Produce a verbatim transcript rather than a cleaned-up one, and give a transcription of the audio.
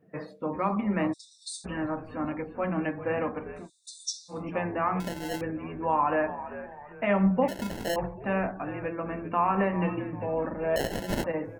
questo, probabilmente generazione, che poi non è vero perché dipende anche dal livello individuale, è un po' più forte a livello mentale nell'imporre se stessi